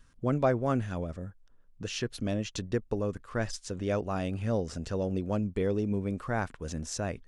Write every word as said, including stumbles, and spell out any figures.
One by one, however, the ships managed to dip below the crests of the outlying hills until only one barely moving craft was in sight.